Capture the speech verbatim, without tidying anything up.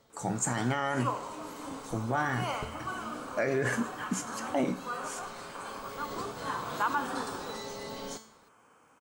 ของสายงานผมว่าเออใช่